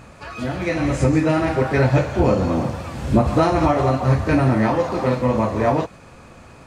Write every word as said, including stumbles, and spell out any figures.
ನಮಗೆ ನಮ್ಮ ಸಂವಿಧಾನ ಕೊಟ್ಟಿರೋ ಹಕ್ಕು ಅದು. ನಾವು ಮತದಾನ ಮಾಡುವಂಥ ಹಕ್ಕನ್ನು ನಾವು ಯಾವತ್ತೂ ಕಳ್ಕೊಳ್ಬಾರ್ದು. ಯಾವತ್ತು